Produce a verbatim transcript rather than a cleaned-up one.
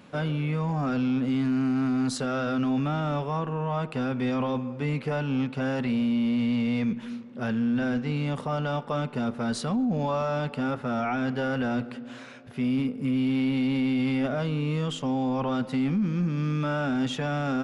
أيها الإنسان ما غرك بربك الكريم الذي خلقك فسواك فعدلك في أي صورة ما شاء